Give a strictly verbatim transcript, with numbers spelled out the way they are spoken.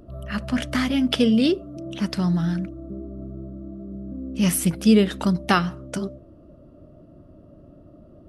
a portare anche lì la tua mano e a sentire il contatto